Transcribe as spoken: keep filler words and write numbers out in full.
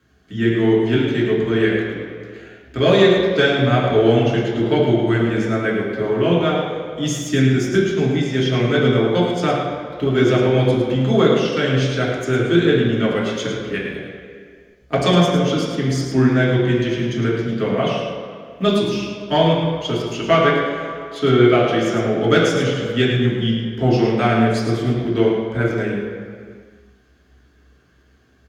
jego wielkiego projektu. Projekt ten ma połączyć duchową głębię znanego teologa i scjentystyczną wizję szalonego naukowca, który za pomocą pigułek szczęścia chce wyeliminować cierpienie. A co ma z tym wszystkim wspólnego pięćdziesięcioletni Tomasz? No cóż, on przez przypadek, czy raczej samą obecność w Wiedniu i pożądanie w stosunku do pewnej